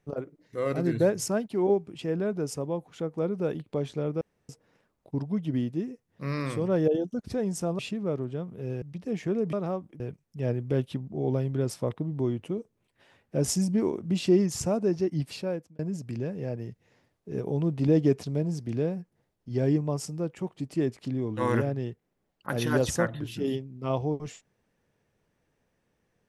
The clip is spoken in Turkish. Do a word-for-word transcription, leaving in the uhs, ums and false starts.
Doğru Hani ben diyorsun. sanki o şeyler de sabah kuşakları da ilk başlarda kurgu gibiydi. Hmm. Sonra yayıldıkça insanlar bir şey var hocam. Ee, bir de şöyle bir var ha, e, yani belki bu olayın biraz farklı bir boyutu. Ya siz bir bir şeyi sadece ifşa etmeniz bile yani e, onu dile getirmeniz bile yayılmasında çok ciddi etkili oluyor. Doğru. Yani yani Açığa yasak bir çıkartıyorsunuz. şeyin nahoş